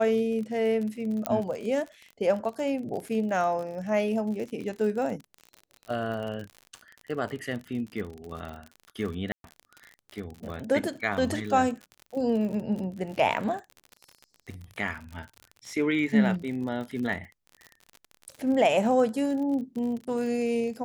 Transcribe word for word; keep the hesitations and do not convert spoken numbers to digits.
thêm phim Âu Ừm. Mỹ á, thì ông có cái bộ phim nào hay không giới thiệu cho tôi với? Ờ, thế bà thích xem phim kiểu à, kiểu như nào? Kiểu à, Tôi tình thích tôi cảm thích hay là coi ừ, ừ, ừ, ừ, tình cảm á, tình cảm hả? Series ừ. hay là phim à, phim lẻ? Phim lẻ thôi chứ ừ, tôi không